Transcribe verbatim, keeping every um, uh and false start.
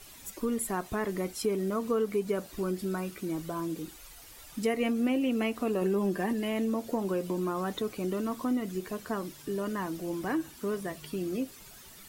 Skul sa apar gachiel nogol gi japuonj Mike Nyabangi. Jariemb meli Michael Olunga ne en mokwongo e boma wato kendo nokonyo ji kaka Lona Agumba, Rose Akinyi,